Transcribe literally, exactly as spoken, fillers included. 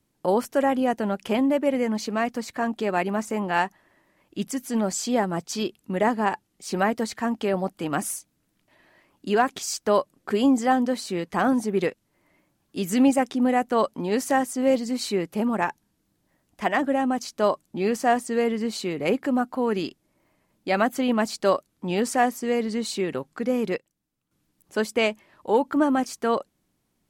オーストラリアとの県レベルでの姉妹都市関係はありませんが、いつつの市や町、村が姉妹都市関係を持っています。いわき市とクイーンズランド州タウンズビル、泉崎村とニューサウスウェールズ州テモラ、棚倉町とニューサウスウェールズ州レイクマコーリー、山釣町とニューサウスウェールズ州ロックデール、そして大熊町と